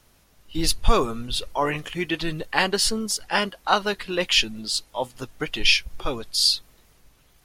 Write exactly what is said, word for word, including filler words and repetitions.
His poems are included in Anderson's and other collections of the British poets.